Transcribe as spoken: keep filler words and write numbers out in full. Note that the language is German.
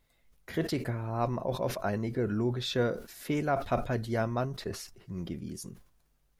Kritiker haben auch auf einige logische "Fehler Papadiamantis" hingewiesen.